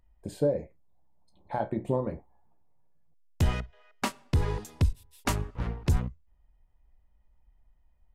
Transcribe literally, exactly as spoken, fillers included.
to say. Happy plumbing.